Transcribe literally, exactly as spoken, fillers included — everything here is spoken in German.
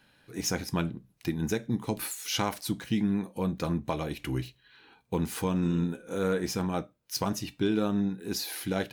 ich sag jetzt mal, den Insektenkopf scharf zu kriegen und dann baller ich durch. Und von, äh, ich sag mal, zwanzig Bildern ist vielleicht